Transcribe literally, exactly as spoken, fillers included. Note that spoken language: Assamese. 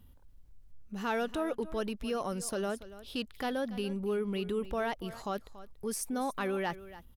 ভাৰতৰ উপদ্বীপীয় অঞ্চলত শীতকালত দিনবোৰ মৃদুৰ পৰা ঈষৎ উষ্ণ আৰু ৰাতি